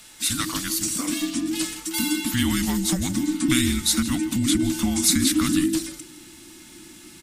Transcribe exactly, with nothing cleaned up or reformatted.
시작하겠습니다. 비오이 방송은 매일 새벽 두 시부터 세 시까지